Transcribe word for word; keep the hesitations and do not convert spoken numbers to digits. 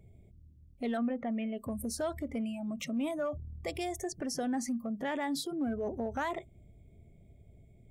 El hombre también le confesó que tenía mucho miedo de que estas personas encontraran su nuevo hogar